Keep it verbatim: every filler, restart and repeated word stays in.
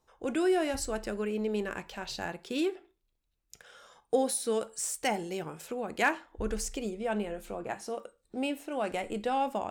Och då gör jag så att jag går in i mina Akasha-arkiv. Och så ställer jag en fråga. Och då skriver jag ner en fråga. Så min fråga idag var